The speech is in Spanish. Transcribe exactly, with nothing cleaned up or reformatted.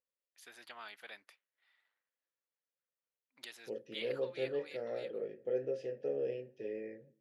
Este se llamaba diferente. Y ese es Por ti me viejo, meto viejo, viejo, viejo. recargo y prendo ciento veinte.